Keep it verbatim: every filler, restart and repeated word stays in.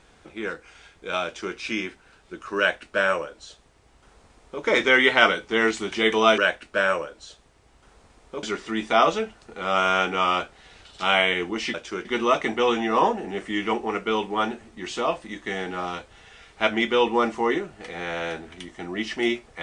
here uh, to achieve the correct balance. Okay, there you have it. There's the Jaybalizer correct balance. Those are three thousand, and uh, I wish you to good luck in building your own. And if you don't want to build one yourself, you can uh, have me build one for you, and you can reach me